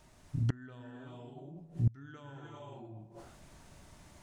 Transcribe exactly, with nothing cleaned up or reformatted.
blow, blow.